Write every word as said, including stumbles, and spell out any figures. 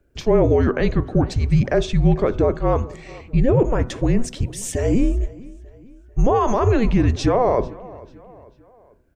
Trial lawyer, Anchor Court T V, S G Wolcott dot com. You know what my twins keep saying? Mom, I'm going to get a job.